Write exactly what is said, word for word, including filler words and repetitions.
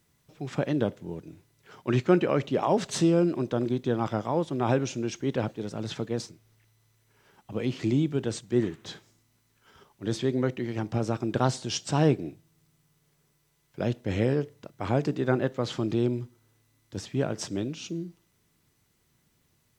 verändert wurden. Und ich könnte euch die aufzählen und dann geht ihr nachher raus und eine halbe Stunde später habt ihr das alles vergessen. Aber ich liebe das Bild. Und deswegen möchte ich euch ein paar Sachen drastisch zeigen. Vielleicht behält, behaltet ihr dann etwas von dem, dass wir als Menschen